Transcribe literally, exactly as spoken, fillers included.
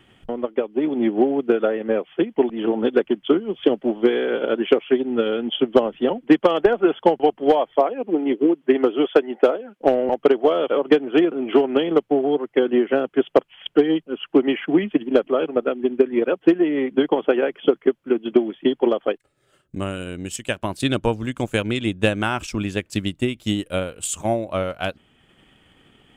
On a regardé au niveau de la M R C pour les journées de la culture si on pouvait aller chercher une, une subvention. Dépendant de ce qu'on va pouvoir faire au niveau des mesures sanitaires, on prévoit organiser une journée là, pour que les gens puissent participer. Souquamish, oui, Sylvie Lapierre ou Mme Linda Lirette, c'est les deux conseillères qui s'occupent là, du dossier pour la fête. Euh, M. Carpentier n'a pas voulu confirmer les démarches ou les activités qui euh, seront euh, à